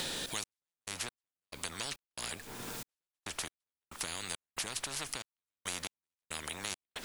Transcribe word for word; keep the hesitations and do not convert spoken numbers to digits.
where the just have been multiplied, found that just as effective meeting economic needs.